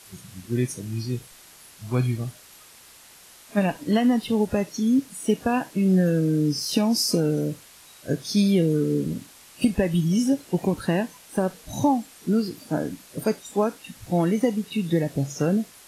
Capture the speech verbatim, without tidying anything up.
rigoler, s'amuser. On boit du vin. Voilà, la naturopathie, c'est pas une euh, science euh, qui euh, culpabilise, au contraire, ça prend nos, enfin, en fait, toi, tu prends les habitudes de la personne